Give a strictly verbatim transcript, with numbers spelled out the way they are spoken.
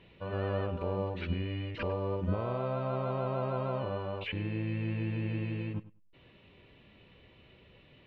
Bożniczo nasi.